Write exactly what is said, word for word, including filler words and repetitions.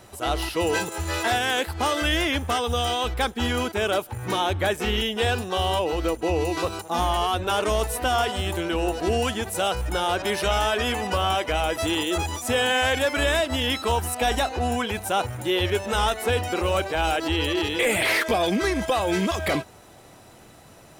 За шум, эх, полным-полно компьютеров, в магазине ноутбум. А народ стоит, любуется, набежали в магазин. Серебряниковская улица, девятнадцать дробь один. Эх, полным-полно компьютеров.